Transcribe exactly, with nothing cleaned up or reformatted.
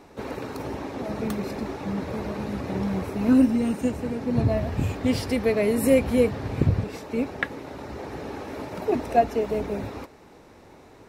और ये ऐसे ऐसे करके लगाया लिपस्टिक पे गाइस, देखिए लिपस्टिक खुद का चेहरे पे।